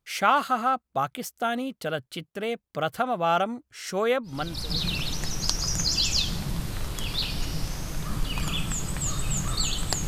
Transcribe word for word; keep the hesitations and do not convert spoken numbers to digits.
शाहः पाकिस्तानीचलच्चित्रे प्रथमवारं शोयब् मन्सूर्